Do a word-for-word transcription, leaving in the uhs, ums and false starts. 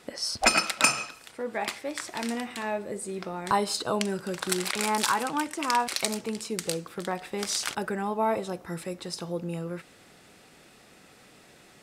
this. For breakfast, I'm gonna have a Z-bar, iced oatmeal cookie, and I don't like to have anything too big for breakfast. A granola bar is like perfect just to hold me over.